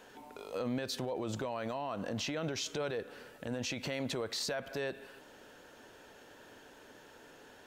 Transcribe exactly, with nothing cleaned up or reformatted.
amidst what was going on. And she understood it, and then she came to accept it.